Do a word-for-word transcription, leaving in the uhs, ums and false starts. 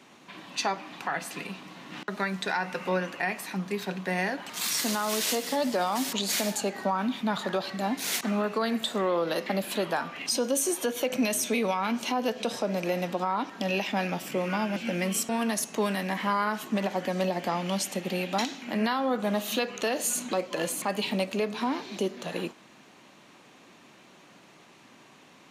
chopped parsley. We're going to add the boiled eggs. هنضيف البيض. So now we take our dough. We're just going to take one. ناخد واحدة. And we're going to roll it. هنفردها. So this is the thickness we want. هذا التخن اللي نبغاه من اللحمة المفرومة. من spoon, a spoon and a half. ملعقة ملعقة ونص تقريبا. And now we're going to flip this like this. هذه حنقلبها دي الطريقة.